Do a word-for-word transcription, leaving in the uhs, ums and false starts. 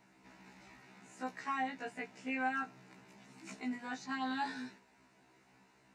so kalt, dass der Kleber in dieser Schale